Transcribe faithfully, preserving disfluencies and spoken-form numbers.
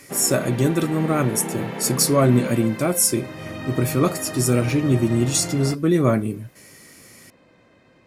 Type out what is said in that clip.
о гендерном равенстве, сексуальной ориентации и профилактике заражения венерическими заболеваниями.